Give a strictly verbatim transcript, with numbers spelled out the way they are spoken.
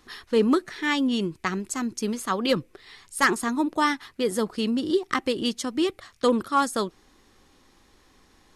về mức hai nghìn tám trăm chín mươi sáu điểm. Rạng sáng hôm qua, Viện Dầu khí Mỹ A P I cho biết tồn kho dầu